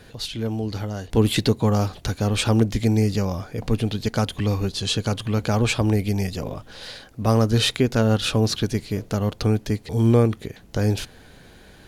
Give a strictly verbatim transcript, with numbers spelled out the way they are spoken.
অস্ট্রেলিয়ার মূলধারায় পরিচিত করা, তাকে আরও সামনের দিকে নিয়ে যাওয়া, এ পর্যন্ত যে কাজগুলো হয়েছে সে কাজগুলোকে আরও সামনে এগিয়ে নিয়ে যাওয়া, বাংলাদেশকে, তার সংস্কৃতিকে, তার অর্থনৈতিক উন্নয়নকে, তাই